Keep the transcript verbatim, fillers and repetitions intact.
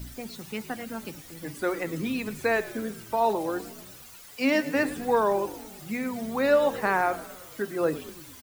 して処刑されるわけですよ。And so, and he even said to his followers, "In this world, you will have tribulation."